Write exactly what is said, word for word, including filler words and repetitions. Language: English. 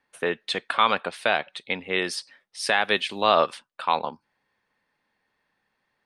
method to comic effect in his "Savage Love" column.